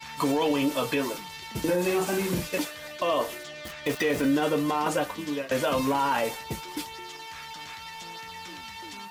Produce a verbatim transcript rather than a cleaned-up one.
growing ability. Anything else I need to say? Oh, if there's another Masaku that is alive,